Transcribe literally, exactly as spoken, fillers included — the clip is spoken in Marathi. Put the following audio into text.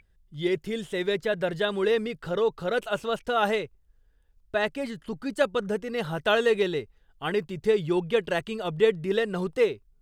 येथील सेवेच्या दर्जामुळे मी खरोखरच अस्वस्थ आहे. पॅकेज चुकीच्या पद्धतीने हाताळले गेले आणि तिथे योग्य ट्रॅकिंग अपडेट दिले नव्हते.